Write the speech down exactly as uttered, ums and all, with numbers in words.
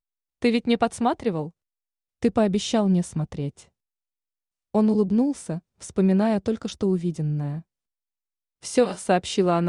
Ты ведь не подсматривал? Ты пообещал не смотреть. Он улыбнулся, вспоминая только что увиденное. Все, сообщила она.